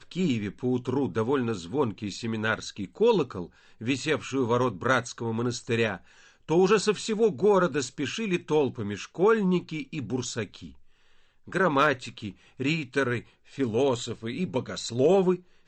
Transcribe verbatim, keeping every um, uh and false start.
В Киеве поутру довольно звонкий семинарский колокол, висевший у ворот братского монастыря, то уже со всего города спешили толпами школьники и бурсаки. Грамматики, риторы, философы и богословы